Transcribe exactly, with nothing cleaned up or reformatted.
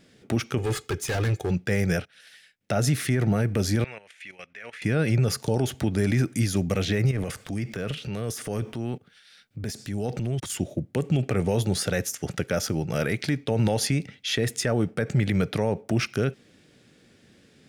пушка в специален контейнер. Тази фирма е базирана в Филаделфия и наскоро сподели изображение в Twitter на своето безпилотно сухопътно превозно средство, така са го нарекли. То носи шест цяло и пет милиметрова пушка.